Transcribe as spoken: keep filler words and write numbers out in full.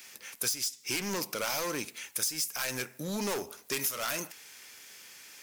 Das ist himmeltraurig. Das ist einer UNO, den Vereinten